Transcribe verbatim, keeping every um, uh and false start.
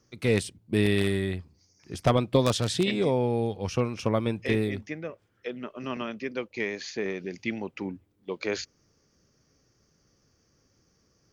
¿Qué es? Eh, ¿Estaban todas así o, o son solamente...? Eh, entiendo, eh, no, no, no, entiendo que es eh, del Team Motul, lo que es